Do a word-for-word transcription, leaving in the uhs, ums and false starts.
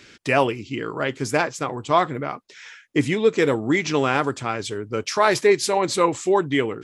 Delhi here, right? Because that's not what we're talking about. If you look at a regional advertiser, the Tri-State so-and-so Ford dealers,